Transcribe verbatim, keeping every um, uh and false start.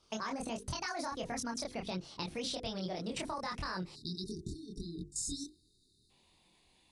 Our listeners, ten dollars off your first month subscription and free shipping when you go to Nutrafol dot com.